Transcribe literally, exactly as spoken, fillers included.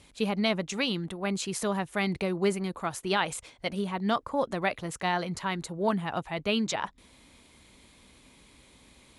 She had never dreamed, when she saw her friend go whizzing across the ice, that he had not caught the reckless girl in time to warn her of her danger.